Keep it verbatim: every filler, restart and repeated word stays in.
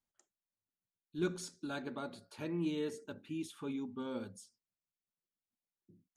Looks like about ten years apiece for you birds.